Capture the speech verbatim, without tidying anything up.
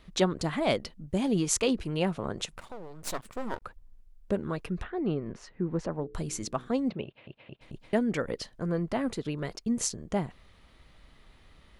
jumped ahead, barely escaping the avalanche of coral and soft rock. But my companions, who were several paces behind me, under it and undoubtedly met instant death.